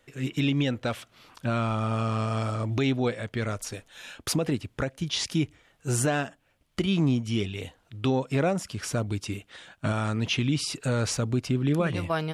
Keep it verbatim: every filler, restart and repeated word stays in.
элементов э, боевой операции. Посмотрите, практически за три недели до иранских событий э, начались э, события в Ливане. В Ливане